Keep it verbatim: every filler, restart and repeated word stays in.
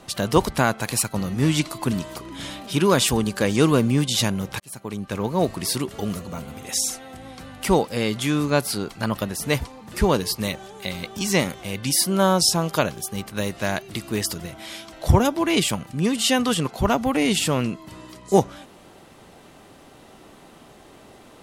したドクター竹迫のミュージッククリニック。昼は小児科医、夜はミュージシャンの竹迫倫太郎がお送りする音楽番組です。今日、えー、じゅうがつなのかですね。今日はですね、えー、以前、えー、リスナーさんからですねいただいたリクエストでコラボレーション、ミュージシャン同士のコラボレーションを